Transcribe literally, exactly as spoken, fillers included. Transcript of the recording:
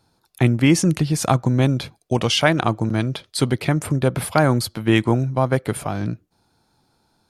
Ein wesentliches Argument oder Scheinargument zur Bekämpfung der Befreiungsbewegung war weggefallen.